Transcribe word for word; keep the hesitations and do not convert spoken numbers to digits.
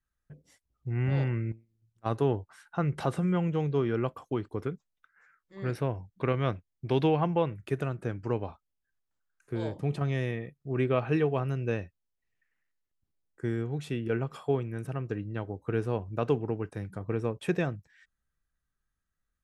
어, 음, 나도 한 다섯 명 정도 연락하고 있거든? 응, 그래서 그러면 너도 한번 걔들한테 물어봐. 그 어, 동창회 우리가 하려고 하는데 그 혹시 연락하고 있는 사람들 있냐고. 그래서 나도 물어볼 테니까. 그래서 최대한